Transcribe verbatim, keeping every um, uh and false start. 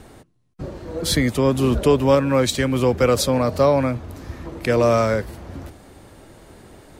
Sim, todo, todo ano nós temos a Operação Natal, né? Que ela